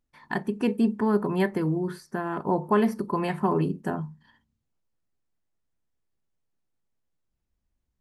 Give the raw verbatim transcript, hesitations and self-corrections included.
¿A ti qué tipo de comida te gusta o cuál es tu comida favorita?